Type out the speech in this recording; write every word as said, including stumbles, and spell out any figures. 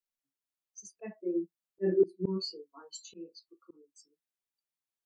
suspecting that it was worsened by his chance for clemency.